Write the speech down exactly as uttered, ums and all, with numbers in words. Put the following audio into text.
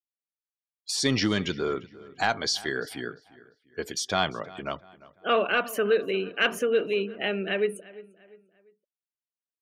sends you into the atmosphere if you're if it's timed right, you know. Oh, absolutely, absolutely. Um, I was